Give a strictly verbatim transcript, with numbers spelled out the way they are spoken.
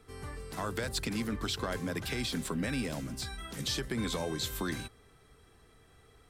Our vets can even prescribe medication for many ailments, and shipping is always free.